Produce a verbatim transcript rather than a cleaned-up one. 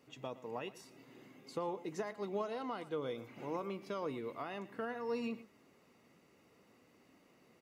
about the lights. So exactly what am I doing? Well, let me tell you. I am currently